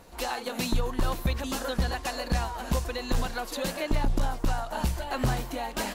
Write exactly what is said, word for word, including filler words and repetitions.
يا بيو لو في دي طلع على الراو قبل اللي مرة شوي كلا بابا أما يتاك